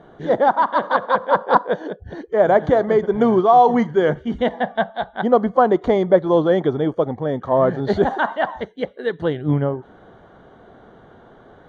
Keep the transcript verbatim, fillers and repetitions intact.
Yeah. Yeah, that cat made the news all week there. Yeah. You know, it'd be fun. They came back to those anchors and they were fucking playing cards and shit. Yeah, they're playing Uno.